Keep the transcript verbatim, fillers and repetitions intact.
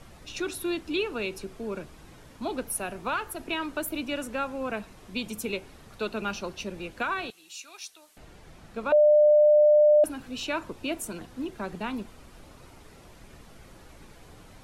Чур суетливые эти куры. Могут сорваться прямо посреди разговора. Видите ли, кто-то нашел червяка или еще что. Говоря о разных вещах у Петсона никогда не